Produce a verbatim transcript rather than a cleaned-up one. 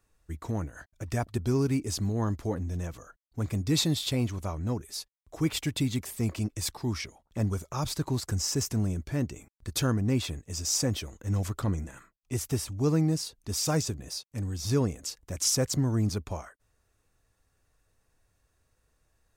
Corner. Adaptability is more important than ever. When conditions change without notice, quick strategic thinking is crucial. And with obstacles consistently impending, determination is essential in overcoming them. It's this willingness, decisiveness, and resilience that sets Marines apart.